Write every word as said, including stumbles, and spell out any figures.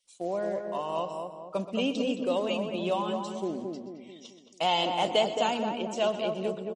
four of completely going beyond food. And at that time itself, it looked